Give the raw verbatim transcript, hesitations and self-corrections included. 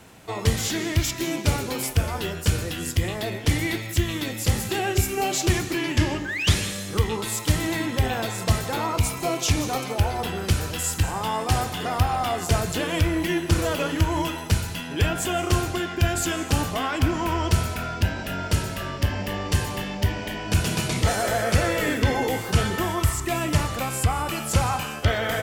Але шишки дорастает зверь и птица, здесь нашли приют. Русский лес, богатство чудотворное, с молока за деньги продают. Лесорубы песенку поют.